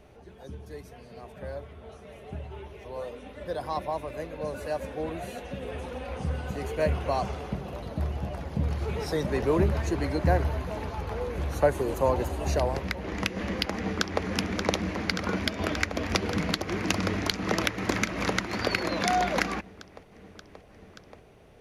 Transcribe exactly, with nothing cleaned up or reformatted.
A decent enough crowd. There's a, lot of, a bit of half off, I think, a lot of South supporters, as you expect, but it seems to be building. Should be a good game. So hopefully the Tigers show up.